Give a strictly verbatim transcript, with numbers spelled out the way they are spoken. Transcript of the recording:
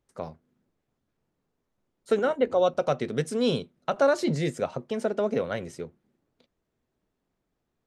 か。それなんで変わったかっていうと、別に新しい事実が発見されたわけではないんですよ。